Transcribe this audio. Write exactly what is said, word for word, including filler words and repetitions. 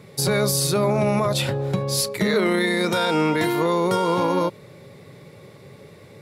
It's so much scarier than before.